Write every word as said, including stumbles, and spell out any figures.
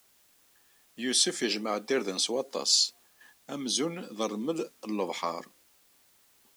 Yusef ijmeɛ-d irden s waṭas, amzun d rrmel n lebḥer.